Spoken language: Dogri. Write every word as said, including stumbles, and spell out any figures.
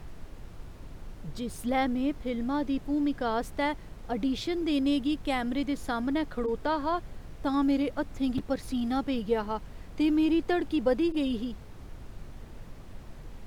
जिसलै में फिल्मा दी भूमिका आस्तै आडीशन देने गी कैमरे दे सामनै खड़ोता हा तां मेरे हत्थें गी परसीना पेई गेआ हा ते मेरी धड़की बधी गेई ही।